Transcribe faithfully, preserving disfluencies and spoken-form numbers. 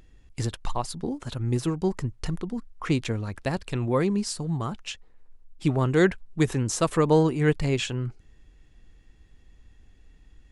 Is it possible that a miserable, contemptible creature like that can worry me so much? He wondered with insufferable irritation.